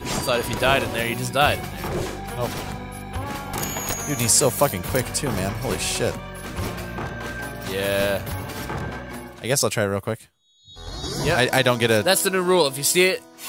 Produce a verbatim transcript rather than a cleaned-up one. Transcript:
I thought if he died in there, he just died in there. Oh. Dude, he's so fucking quick too, man. Holy shit. Yeah. I guess I'll try it real quick. Yeah. I, I don't get a... That's the new rule. If you see it,